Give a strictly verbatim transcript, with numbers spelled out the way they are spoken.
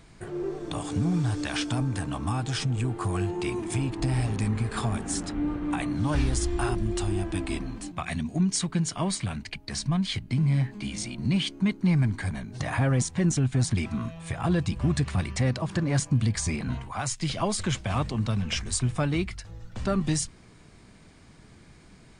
Doch nun hat der Stamm der nomadischen Yukol den Weg der Heldin gekreuzt. Ein neues Abenteuer beginnt. Bei einem Umzug ins Ausland gibt es manche Dinge, die Sie nicht mitnehmen können. Der Harris Pinsel fürs Leben. Für alle, die gute Qualität auf den ersten Blick sehen. Du hast dich ausgesperrt und deinen Schlüssel verlegt? Dann bist